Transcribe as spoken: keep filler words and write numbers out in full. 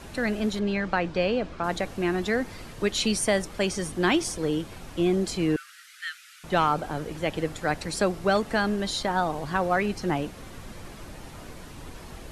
An engineer by day, a project manager, which she says places nicely into the job of executive director. So welcome, Michelle. How are you tonight?